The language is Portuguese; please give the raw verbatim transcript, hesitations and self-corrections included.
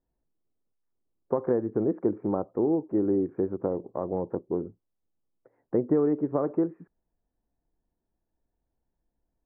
Tu acredita nisso? Que ele se matou? Que ele fez outra, alguma outra coisa? Tem teoria que fala que ele se